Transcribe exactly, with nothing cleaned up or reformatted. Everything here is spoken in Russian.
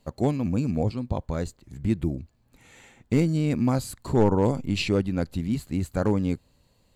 закону мы можем попасть в беду. Энни Маскоро, еще один активист и сторонник